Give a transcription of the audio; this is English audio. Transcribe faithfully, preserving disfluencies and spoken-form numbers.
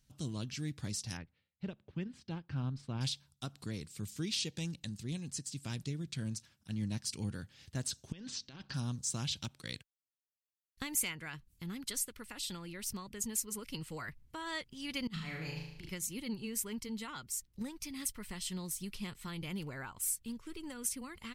The luxury price tag. Hit up quince.com slash upgrade for free shipping and three sixty-five day returns on your next order. That's quince.com slash upgrade. I'm Sandra, and I'm just the professional your small business was looking for. But you didn't hire me because you didn't use LinkedIn Jobs. LinkedIn has professionals you can't find anywhere else, including those who aren't